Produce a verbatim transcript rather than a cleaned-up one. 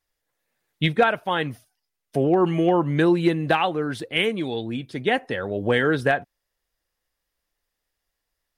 You've got to find four more million dollars annually to get there. Well, where is that?